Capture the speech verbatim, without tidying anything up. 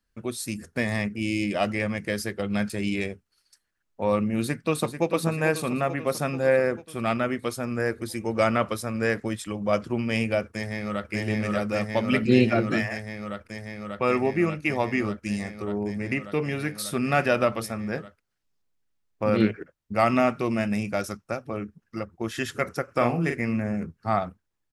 कुछ सीखते हैं कि आगे हमें कैसे करना चाहिए। और म्यूजिक तो सबको पसंद है, सुनना भी पसंद है, सुनाना भी पसंद है, किसी को गाना पसंद है, कुछ लोग बाथरूम में ही गाते हैं और अकेले में ज्यादा पब्लिक में जी ही जी गाते जी हैं और आते हैं और पर वो भी उनकी हॉबी होती हैं। तो मेरी तो म्यूजिक सुनना ज्यादा पसंद है, पर जी। गाना तो मैं नहीं गा सकता, पर मतलब कोशिश कर सकता हूँ, लेकिन हाँ,